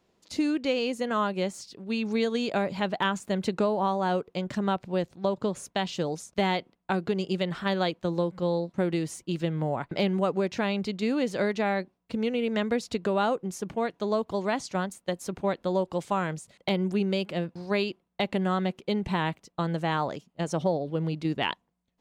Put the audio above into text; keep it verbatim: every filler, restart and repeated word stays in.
two days in August, we really are, have asked them to go all out and come up with local specials that are going to even highlight the local produce even more. And what we're trying to do is urge our community members to go out and support the local restaurants that support the local farms. And we make a great economic impact on the valley as a whole when we do that.